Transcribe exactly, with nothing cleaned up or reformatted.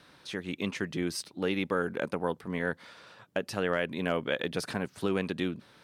This year he introduced Lady Bird at the world premiere at Telluride. You know, it just kind of flew in to do